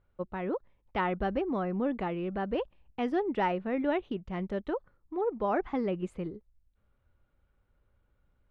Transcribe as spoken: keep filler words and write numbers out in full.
পাৰোঁ তাৰ বাবে মই মোৰ গাড়ীৰ বাবে এজন ড্ৰাইভাৰ লোৱাৰ সিদ্ধান্তটো মোৰ বৰ ভাল লাগিছিল।